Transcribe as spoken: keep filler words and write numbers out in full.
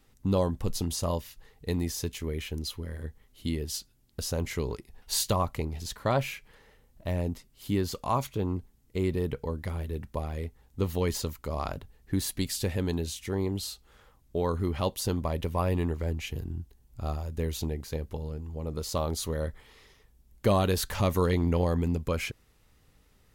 Norm puts himself in these situations where he is essentially stalking his crush, and he is often aided or guided by the voice of God, who speaks to him in his dreams or who helps him by divine intervention. Uh, there's an example in one of the songs where God is covering Norm in the bush.